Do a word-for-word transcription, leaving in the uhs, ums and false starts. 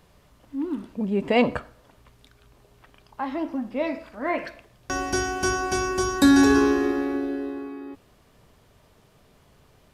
Mm. What do you think? I think we did great.